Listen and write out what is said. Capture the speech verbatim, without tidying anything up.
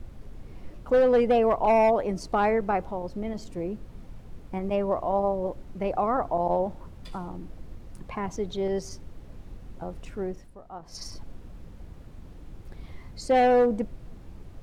Clearly, they were all inspired by Paul's ministry, and they were all, they are all um, passages of truth for us. So,